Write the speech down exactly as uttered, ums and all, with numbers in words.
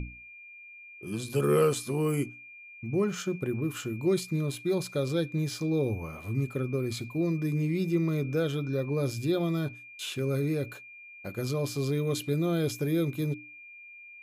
«Здравствуй!» Больше прибывший гость не успел сказать ни слова. В микродоли секунды, невидимый даже для глаз демона, человек оказался за его спиной, острием кинжала